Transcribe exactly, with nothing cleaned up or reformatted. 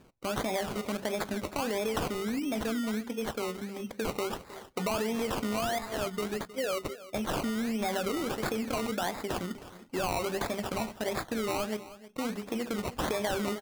Então, assim, a Netflix não parece muito pauleira, assim, mas é muito gostoso, muito gostoso. O barulho, assim, é delicioso. É sim, é maravilhoso, você tem um tom de baixo, assim. E a aula da cena, nossa, parece que love, tudo, aquilo tudo que chega ali.